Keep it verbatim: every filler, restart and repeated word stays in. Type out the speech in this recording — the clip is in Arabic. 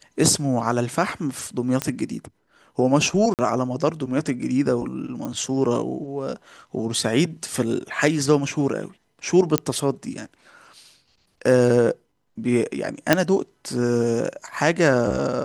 اسمه على الفحم في دمياط الجديدة. هو مشهور على مدار دمياط الجديدة والمنصورة و- وبورسعيد، في الحيز ده هو مشهور قوي، مشهور بالتصدي يعني. آه بي يعني انا دقت آه حاجة